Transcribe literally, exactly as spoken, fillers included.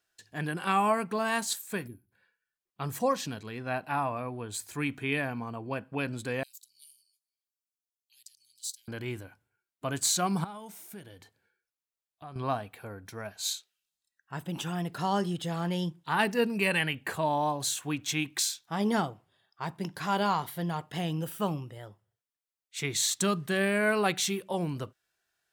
and an hourglass figure. Unfortunately, that hour was three p.m. on a wet Wednesday afternoon. I didn't understand it either, but it somehow fitted, unlike her dress. I've been trying to call you, Johnny. I didn't get any call, sweet cheeks. I know. I've been cut off and not paying the phone bill. She stood there like she owned the